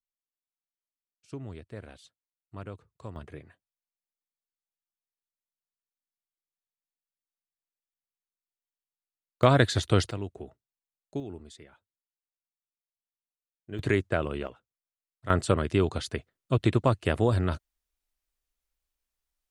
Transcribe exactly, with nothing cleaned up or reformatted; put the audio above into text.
Sumu ja teräs, Madok Comandrin. Kahdeksastoista luku. Kuulumisia. Nyt riittää, Loyal. Rand sanoi tiukasti, otti tupakkia vuohenna